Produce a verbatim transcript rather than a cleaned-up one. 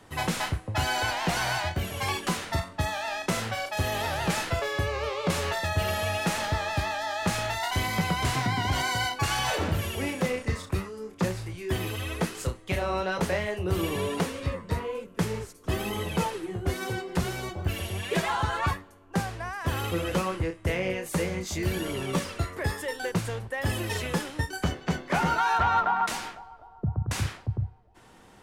We made this groove just for you, so get on up and move. We made this groove for you. Get on up now. Put on your dancing shoes. Pretty little dancing shoes.